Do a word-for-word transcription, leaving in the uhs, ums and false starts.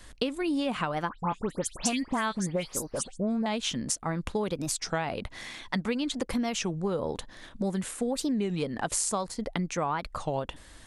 Every year, however, upwards of ten thousand vessels of all nations are employed in this trade and bring into the commercial world more than forty million of salted and dried cod.